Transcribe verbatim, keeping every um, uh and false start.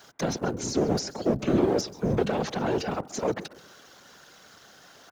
Dass man so skrupellos unbedarfte Alte abzockt.